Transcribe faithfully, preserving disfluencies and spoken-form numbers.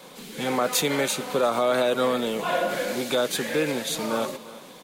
Me and my teammates, we put our hard hat on and we got to business. And, uh,